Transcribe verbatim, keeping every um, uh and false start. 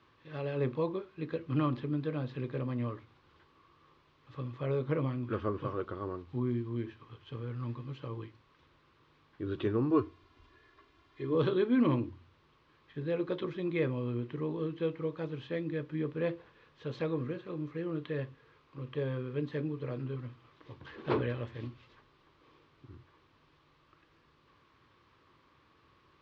Ale, ale poco, non, semmente non, c'est le Caramagnol. La fanfare de Caraman. La fanfare de Caraman. Oui, oui, ça va le nom comme ça, oui. Et vous étiez nombreux? Et au début, non. C'était le quatorzième, trois, quatre, cinq, et puis après, ça s'est gonflé, ça s'est gonflé, on était, on était vingt-cinq ou trente, après à la fin.